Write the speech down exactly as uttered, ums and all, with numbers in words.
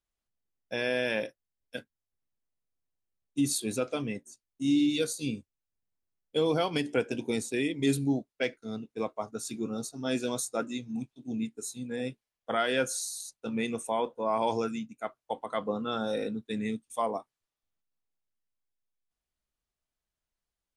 É, é isso, exatamente. E assim, eu realmente pretendo conhecer, mesmo pecando pela parte da segurança, mas é uma cidade muito bonita, assim, né? Praias também não faltam, a orla de, de Cap- Copacabana é, não tem nem o que falar.